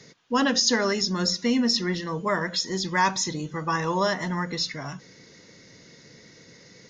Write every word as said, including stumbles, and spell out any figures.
One of Surly's most famous original works is "Rhapsody for Viola and Orchestra".